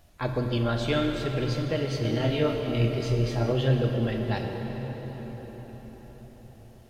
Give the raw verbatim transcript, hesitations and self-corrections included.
A continuación se presenta el escenario en el que se desarrolla el documental.